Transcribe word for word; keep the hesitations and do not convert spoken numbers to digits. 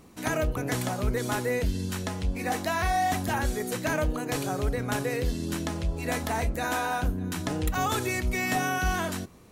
Karab kaka karo de made. Ira kai ka de karab kaka karo de made. Ira kai ka. Au deep ke